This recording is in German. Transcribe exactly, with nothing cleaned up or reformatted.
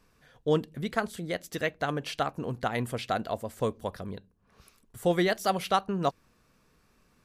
Und wie kannst du jetzt direkt damit starten und deinen Verstand auf Erfolg programmieren? Bevor wir jetzt aber starten, noch